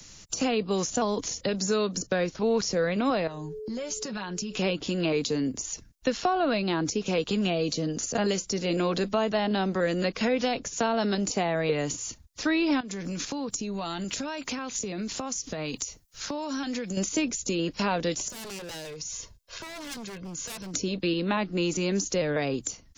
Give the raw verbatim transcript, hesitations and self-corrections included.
Table salt absorbs both water and oil. List of anti-caking agents. The following anti-caking agents are listed in order by their number in the Codex Alimentarius. three hundred forty-one Tricalcium phosphate, four hundred sixty powdered cellulose, four hundred seventy B magnesium stearate,